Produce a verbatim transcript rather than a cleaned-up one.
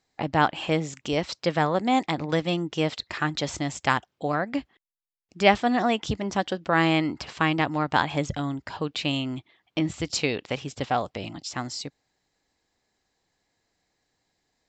about his gift development at living gift consciousness dot org. Definitely keep in touch with Brian to find out more about his own coaching institute that he's developing, which sounds super